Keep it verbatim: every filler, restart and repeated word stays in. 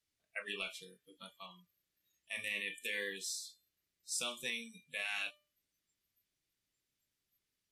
every lecture with my phone. And then if there's something that